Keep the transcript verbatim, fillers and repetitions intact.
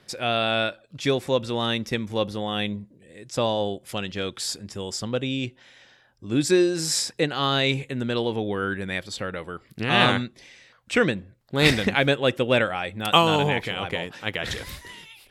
Uh, Jill flubs a line, Tim flubs a line. It's all fun and jokes until somebody loses an I in the middle of a word and they have to start over. Yeah. Um, Truman. Landon. I meant like the letter I, not, oh, not an actual okay, okay. I got you.